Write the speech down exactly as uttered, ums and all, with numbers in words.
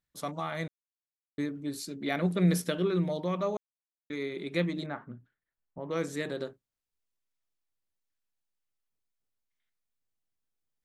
مصنعة هنا. ب- بس يعني ممكن نستغل الموضوع ده إيجابي لينا احنا، موضوع الزيادة ده.